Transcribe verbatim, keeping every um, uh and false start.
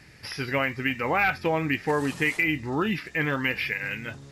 This is going to be the last one before we take a brief intermission.